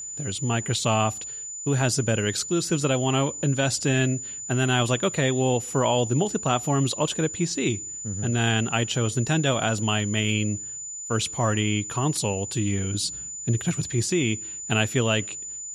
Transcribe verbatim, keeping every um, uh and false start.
there's Microsoft, who has the better exclusives that I want to invest in. And then I was like, okay, well, for all the multi-platforms, I'll just get a P C. Mm-hmm. And then I chose Nintendo as my main first-party console to use and to connect with P C. And I feel like